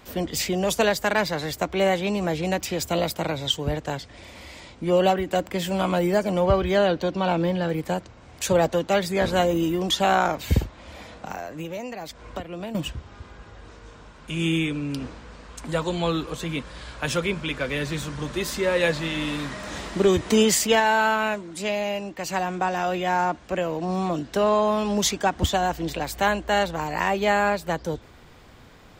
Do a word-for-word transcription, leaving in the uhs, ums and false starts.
Si no està a les terrasses, està ple de gent, imagina't si estan les terrasses obertes. Jo la veritat que és una medida que no ho veuria del tot malament, la veritat. Sobretot els dies de dilluns a, a divendres, per lo menys. I hi ha com molt... O sigui, això què implica? Que hi hagi brutícia, hi hagi... Brutícia, gent que se l'en va a la olla, però un muntó, música posada fins les tantes, baralles, de tot.